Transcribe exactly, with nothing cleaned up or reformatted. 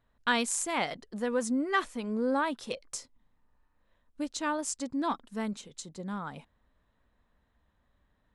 I said there was nothing like it, which Alice did not venture to deny.